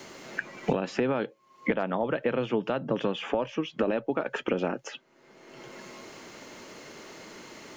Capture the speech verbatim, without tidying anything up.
La seva gran obra és resultat dels esforços de l'època expressats.